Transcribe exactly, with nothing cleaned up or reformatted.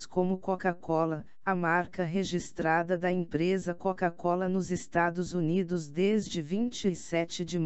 como Coca-Cola, a marca registrada da empresa Coca-Cola nos Estados Unidos desde vinte e sete de